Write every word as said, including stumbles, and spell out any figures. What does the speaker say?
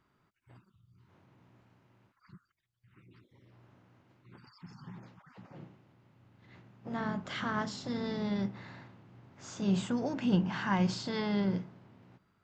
那它是洗漱物品还是